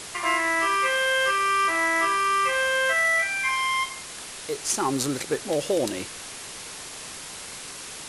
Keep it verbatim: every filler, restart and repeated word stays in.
It sounds a little bit more horny.